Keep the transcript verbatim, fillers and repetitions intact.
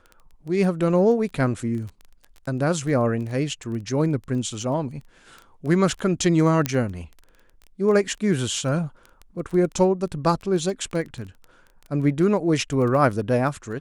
We have done all we can for you, and as we are in haste to rejoin the prince's army, we must continue our journey. You will excuse us, sir, but we are told that a battle is expected, and we do not wish to arrive the day after it